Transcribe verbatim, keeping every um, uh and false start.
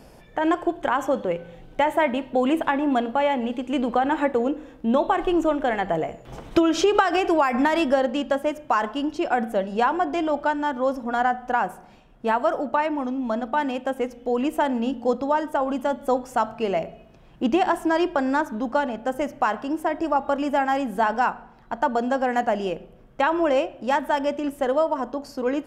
त्यांना खूप त्रास होतोय। त्यासाठी पोलीस आणि मनपा यांनी तिथली दुकानं हटवून नो पार्किंग झोन करण्यात आलाय। तुळशी बागेत वाढणारी गर्दी तसेच पार्किंगची अडचण यामध्ये लोकांना रोज होणारा त्रास यावर उपाय म्हणून मनपाने तसेच पोलिसांनी कोतवाल चावडीचा चौक साफ केलाय। इथे असणारी पन्नास दुकाने तसेच पार्किंगसाठी वापरली जाणारी जागा आता बंद करण्यात आली आहे। त्यामुळे या जागेतील सर्व वाहतूक सुरळीत